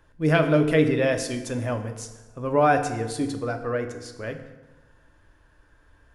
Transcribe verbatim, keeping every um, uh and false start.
We have located air suits and helmets, a variety of suitable apparatus, Greg.